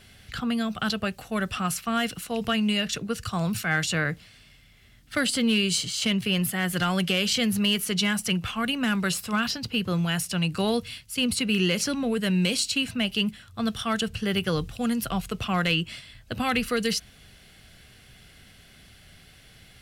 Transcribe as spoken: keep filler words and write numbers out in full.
Coming up at about quarter past five, followed by Nuacht with Colin Farter. First in news, Sinn Féin says that allegations made suggesting party members threatened people in West Donegal seems to be little more than mischief making on the part of political opponents of the party. The party further